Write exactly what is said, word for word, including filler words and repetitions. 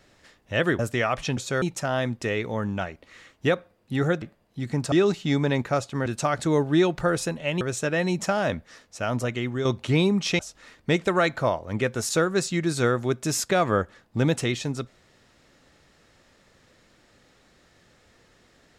Everyone has the option to serve anytime, day or night. Yep, you heard. You can talk to a real human and customer to talk to a real person any service at any time. Sounds like a real game changer. Make the right call and get the service you deserve with Discover. Limitations apply.